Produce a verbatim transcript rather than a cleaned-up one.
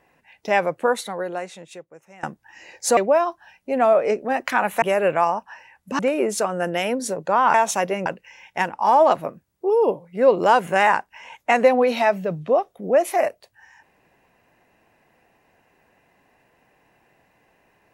to have a personal relationship with him. So, well, you know, it went kind of fast, get it all. But these on the names of God, yes, I didn't, and all of them, ooh, you'll love that. And then we have the book with it.